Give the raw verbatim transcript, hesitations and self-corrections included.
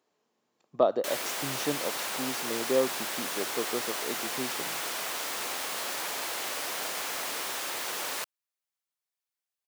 But the extinction of schools may well defeat the purpose of education.